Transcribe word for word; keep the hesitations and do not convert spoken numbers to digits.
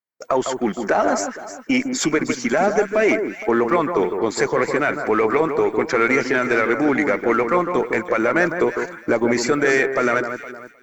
auscultadas y supervigiladas del país. Por lo pronto, Consejo Regional, por lo pronto, Contraloría General de la República, por lo pronto, el Parlamento, la Comisión de Parlamento